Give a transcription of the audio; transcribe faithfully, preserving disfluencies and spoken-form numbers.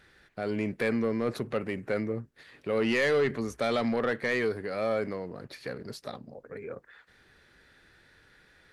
al Nintendo, ¿no? El Super Nintendo. Luego llego y pues está la morra acá y yo dije, ay, no manches, ya vino esta morra. Y yo,